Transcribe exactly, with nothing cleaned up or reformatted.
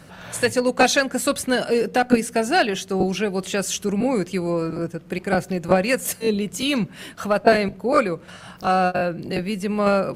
Кстати, Лукашенко, собственно, так и сказали, что уже вот сейчас штурмуют его этот прекрасный дворец, летим, хватаем Колю. А, видимо,